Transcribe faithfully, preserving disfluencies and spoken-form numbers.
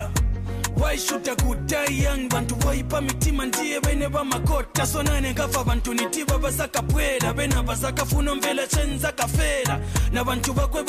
waishuta kutayang bantu waipa mitima ndiye bene bamakota sonane ngafa bantu nitiba basaka pwera bena basaka funo mbela chenza kafera na bantu bakwe